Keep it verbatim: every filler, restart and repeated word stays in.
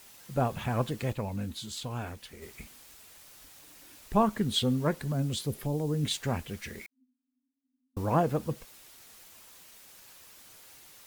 about how to get on in society. Parkinson recommends the following strategy. Arrive at the